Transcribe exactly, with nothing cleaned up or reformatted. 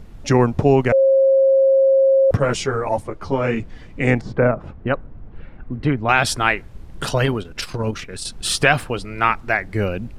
Jordan Poole got pressure off of Klay and Steph. Yep. Dude, last night, Klay was atrocious. Steph was not that good.